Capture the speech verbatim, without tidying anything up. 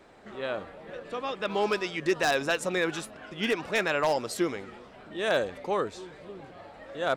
Yeah. Talk about the moment that you did that. Was that something that was just, you didn't plan that at all, I'm assuming? Yeah, of course. Yeah,